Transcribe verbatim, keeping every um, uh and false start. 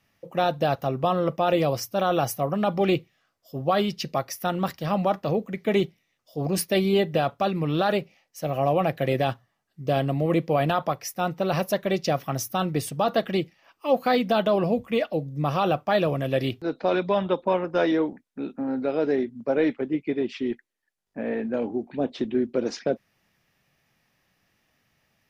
وکړه د طالبانو لپاره یو ستره لاسته راوړنه بولي، خو وایي چې پاکستان مخکې هم ورته هوکړې کړي خو وروسته یې د پلمو له لارې سرغړونه کړې ده. د نوموړي په وینا پاکستان تل هڅه کړې چې افغانستان بې ثباته کړي او ښایي دا ډول هوکړې اوږدمهاله پایله ونه لري. د طالبان لپاره دا یو دغه دی بری په دې کې دی چې د حکومت چې دوی پر اساس